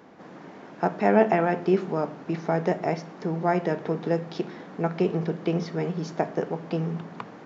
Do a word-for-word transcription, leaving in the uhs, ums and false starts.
her parents and relatives were befuddled as to why the toddler kept knocking into things when he started walking